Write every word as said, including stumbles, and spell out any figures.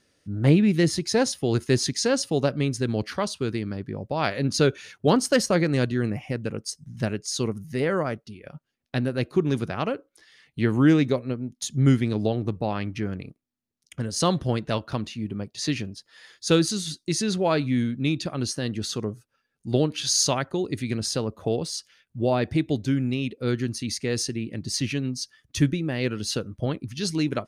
maybe they're successful. If they're successful, that means they're more trustworthy and maybe I'll buy it. And so once they start getting the idea in their head that it's that it's sort of their idea and that they couldn't live without it, you've really gotten them moving along the buying journey. And at some point, they'll come to you to make decisions. So this is this is why you need to understand your sort of launch cycle if you're going to sell a course, why people do need urgency, scarcity, and decisions to be made at a certain point. If you just leave it up